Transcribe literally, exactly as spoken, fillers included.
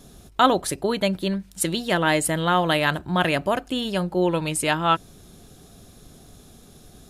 Aluksi kuitenkin seviljalaisen laulajan Maria Portillo'n kuulumisia